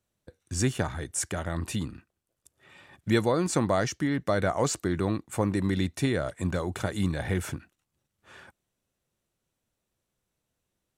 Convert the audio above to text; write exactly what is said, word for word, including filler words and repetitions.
Sicherheitsgarantien. Wir wollen zum Beispiel bei der Ausbildung von dem Militär in der Ukraine helfen.